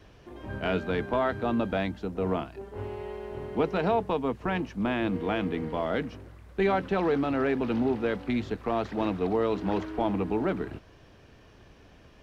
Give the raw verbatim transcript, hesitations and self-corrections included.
as they park on the banks of the Rhine. With the help of a French manned landing barge, the artillerymen are able to move their piece across one of the world's most formidable rivers.